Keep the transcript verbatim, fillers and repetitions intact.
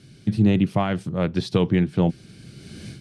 nineteen eighty-five uh, dystopian film